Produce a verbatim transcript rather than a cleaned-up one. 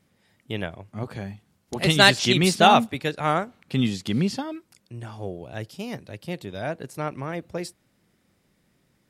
You know. Okay. Well, can it's you not just cheap give me stuff some? Because, huh? Can you just give me some? No, I can't. I can't do that. It's not my place.